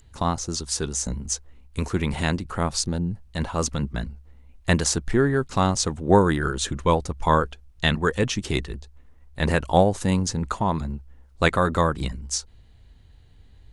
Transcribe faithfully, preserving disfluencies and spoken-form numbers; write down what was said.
classes of citizens, including handicraftsmen and husbandmen, and a superior class of warriors who dwelt apart and were educated, and had all things in common, like our guardians.